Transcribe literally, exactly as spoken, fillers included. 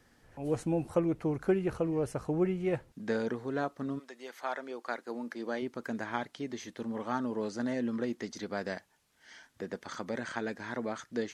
اوس مو خلکو تور کړي دي، خلکو څخه وړي دي. د روح الله په نوم د دې فارم یو کارکوونکی وایي په کندهار کې د شترمرغانو روزنه لومړی تجربه ده. د د په خبره خلک هر وخت د